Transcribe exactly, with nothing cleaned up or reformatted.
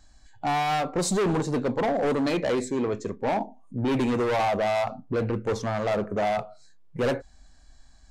Procedure முடிச்சதுக்கு அப்புறம் ஒரு நைட் ஐசியூல வச்சிருப்போம். ப்ளீடிங் எதுவும் ஆகுதா, பிளட் ரிப்போர்ட்ஸ்லாம் நல்லா இருக்குதா,